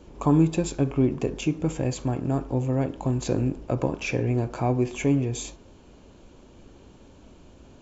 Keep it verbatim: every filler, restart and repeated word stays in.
commuters agreed that cheaper fares might not override concerns about sharing A car with strangers